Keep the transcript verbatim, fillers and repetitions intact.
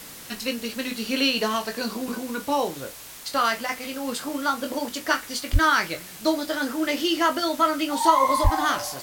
En twintig minuten geleden had ik een groene, groene pauze. Sta ik lekker in Oost-Groenland een broodje cactus te knagen. Dondert er een groene gigabul van een dinosaurus op mijn harsen.